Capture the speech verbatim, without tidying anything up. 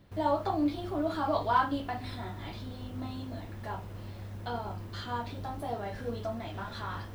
แล้วตรงที่คุณลูกค้าบอกว่ามีปัญหาที่ไม่เหมือนกับภาพที่ตั้งใจไว้คือมีตรงไหนบ้างคะ